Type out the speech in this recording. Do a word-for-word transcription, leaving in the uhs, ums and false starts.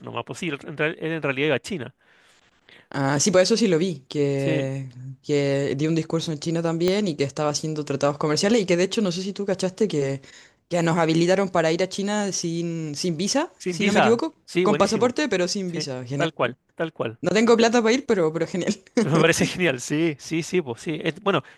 nomás, pues sí, en real- él en realidad iba a China. Ah, sí, por eso sí lo vi, Sí, que, que dio un discurso en China también y que estaba haciendo tratados comerciales y que de hecho no sé si tú cachaste que, que nos habilitaron para ir a China sin, sin visa, sin si no me visa. equivoco, Sí, con buenísimo. pasaporte, pero sin Sí, visa. Genial. tal cual, tal cual. No tengo plata para ir, pero, pero genial. Me parece genial, sí, sí, sí, pues sí. Es- bueno,